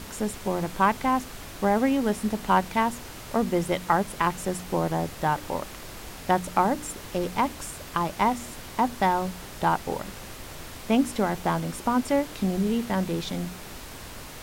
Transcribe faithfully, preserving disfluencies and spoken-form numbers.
Access Florida podcast wherever you listen to podcasts or visit arts access florida dot org. That's arts, A X I S F L dot org. Thanks to our founding sponsor, Community Foundation.